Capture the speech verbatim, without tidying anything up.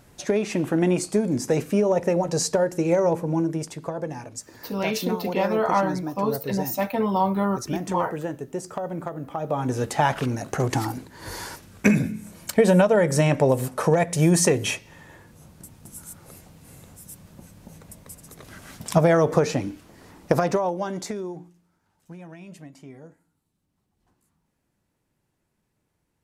Frustration for many students. They feel like they want to start the arrow from one of these two carbon atoms. Chelation together are enclosed in a second longer repeat. It's meant to mark. represent that this carbon-carbon pi bond is attacking that proton. Here's another example of correct usage of arrow pushing. If I draw a one two rearrangement here,